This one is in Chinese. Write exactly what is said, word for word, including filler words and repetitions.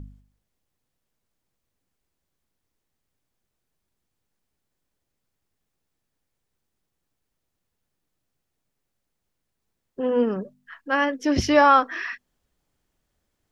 嗯，那就需要